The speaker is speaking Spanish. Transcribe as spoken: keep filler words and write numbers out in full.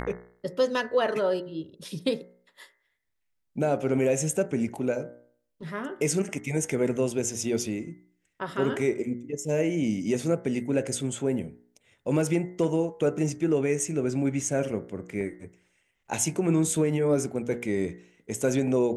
Después me acuerdo y... Nada, pero mira, es esta película, Ajá, es una que tienes que ver dos veces sí o sí, ajá, porque empieza y, y es una película que es un sueño. O más bien todo, tú al principio lo ves y lo ves muy bizarro, porque así como en un sueño, haz de cuenta que estás viendo